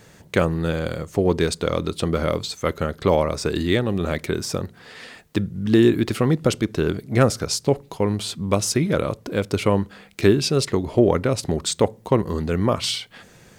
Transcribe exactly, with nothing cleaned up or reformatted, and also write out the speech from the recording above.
kan eh, få det stödet som behövs för att kunna klara sig igenom den här krisen. Det blir utifrån mitt perspektiv ganska Stockholmsbaserat eftersom krisen slog hårdast mot Stockholm under mars.